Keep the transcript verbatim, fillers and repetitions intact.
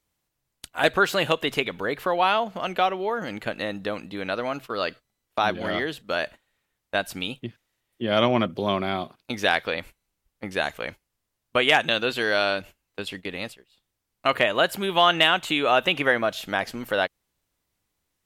I personally hope they take a break for a while on God of War and and don't do another one for like five yeah. more years, but that's me. Yeah, I don't want it blown out. Exactly. Exactly. But yeah, no, those are uh, those are good answers. Okay, let's move on now to uh, thank you very much, Maximum, for that.